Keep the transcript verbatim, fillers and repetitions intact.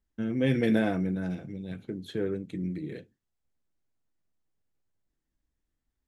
เออไม่ไม่น่าไม่น่าไม่น่าขึ้นเชื่อเรื่องกินเบียร์